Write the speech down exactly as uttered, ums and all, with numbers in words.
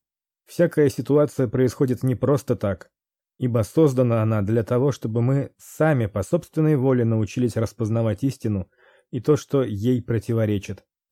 Всякая ситуация происходит не просто так, ибо создана она для того, чтобы мы сами по собственной воле научились распознавать истину и то, что ей противоречит.